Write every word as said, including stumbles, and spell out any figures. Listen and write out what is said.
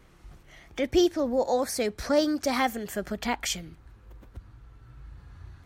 The people were also praying to heaven for protection.